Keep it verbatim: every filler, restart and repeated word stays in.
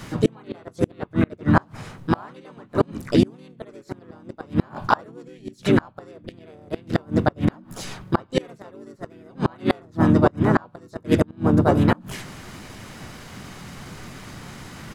சுற்றி மாநில அரசுகள் அப்படின்னு எடுத்துட்டோம்னா மாநிலம் மற்றும் யூனியன் பிரதேசங்கள்ல வந்து பார்த்தீங்கன்னா அறுபது ஈஸ்ட் நாற்பது அப்படிங்கிற ரேஞ்சில் வந்து பார்த்தீங்கன்னா மத்திய அரசு அறுபது சதவீதம் மாநில அரசு வந்து பார்த்தீங்கன்னா நாற்பது சதவீதமும் வந்து பார்த்தீங்கன்னா